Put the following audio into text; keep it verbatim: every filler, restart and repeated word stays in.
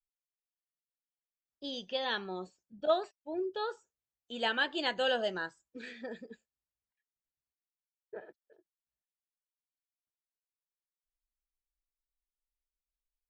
Y quedamos dos puntos y la máquina a todos los demás.